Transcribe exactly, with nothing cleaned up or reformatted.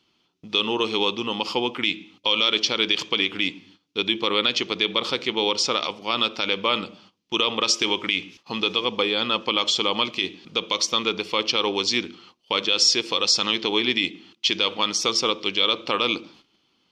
د نورو هیوادونو مخه وکړي او لارې چارې د خپلې کړي. د دوی پروینه چې په دې برخه کې به ورسره افغان طالبان پورا مرسته وکړي. هم دغه بیان په عکس العمل کې د پاکستان د دفاع چارو وزیر خواجه آصف رسنوي ته ویلي دي چې د افغانستان سره تجارت تړل